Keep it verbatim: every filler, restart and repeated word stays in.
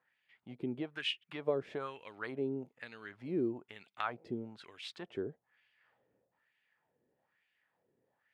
You can give the sh- give our show a rating and a review in iTunes or Stitcher.